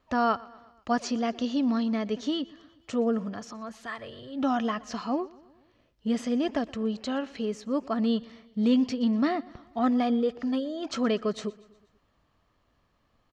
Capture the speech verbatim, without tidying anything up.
त पछिल्ला केही महिनादेखि ट्रोल हुनसँग साह्रै डर लाग्छ हौ। यसैले त ट्विटर, फेसबुक अनि लिङ्क्डइनमा अनलाइन लेख्नै छोडेको छु।